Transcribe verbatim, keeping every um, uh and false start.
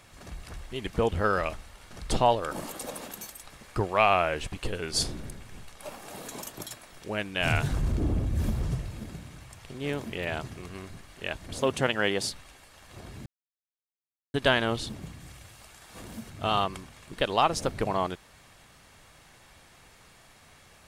Need to build her a taller garage because when uh, can you? Yeah, mm-hmm, yeah. Slow turning radius. The dinos. Um, we've got a lot of stuff going on.